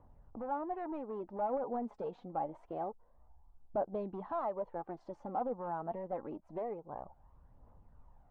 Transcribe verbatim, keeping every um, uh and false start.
A barometer may read low at one station by the scale, but may be high with reference to some other barometer that reads very low.